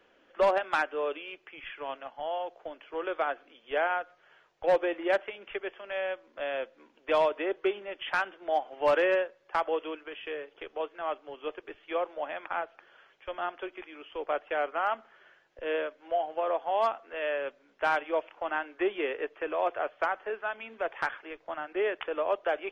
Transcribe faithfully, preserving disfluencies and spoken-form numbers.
اصلاح مداری، پیشرانه‌ها، کنترل وضعیت، قابلیت این که بتونه داده بین چند ماهواره تبادل بشه که باز اینم از موضوعات بسیار مهم هست، چون من همونطور که دیروز صحبت کردم ماهواره ها دریافت کننده اطلاعات از سطح زمین و تخلیه کننده اطلاعات در یک